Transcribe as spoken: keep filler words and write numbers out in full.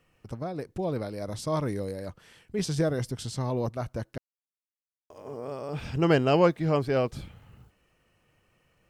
väli, puolivälierä-sarjoja, ja missä järjestyksessä haluat lähteä käymään? No mennään vaikka ihan sieltä